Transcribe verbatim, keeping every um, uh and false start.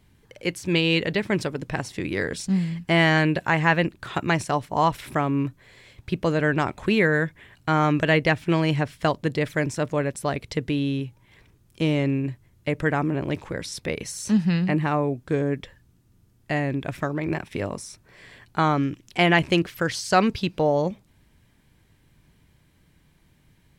It's made a difference over the past few years. Mm. And I haven't cut myself off from people that are not queer, um, but I definitely have felt the difference of what it's like to be in a predominantly queer space mm-hmm. and how good and affirming that feels. Um, and I think for some people,